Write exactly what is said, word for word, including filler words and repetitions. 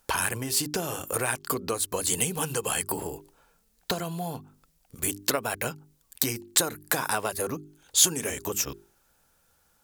Pharmacy त रातको दस बजी नै बन्द भएको हो, तर म भित्रबाट केही चर्का आवाजहरू सुनिरहेको छु।